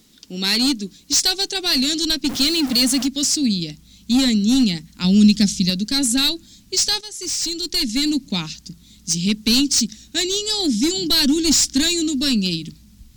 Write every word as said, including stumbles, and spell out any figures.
O marido estava trabalhando na pequena empresa que possuía e Aninha, a única filha do casal, estava assistindo T V no quarto. De repente, Aninha ouviu um barulho estranho no banheiro.